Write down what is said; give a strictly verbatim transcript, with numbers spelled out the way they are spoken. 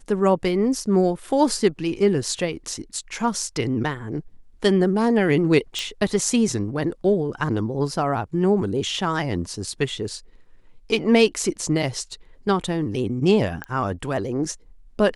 the Robins more forcibly illustrates its trust in man than the manner in which, at a season when all animals are abnormally shy and suspicious, it makes its nest not only near our dwellings, but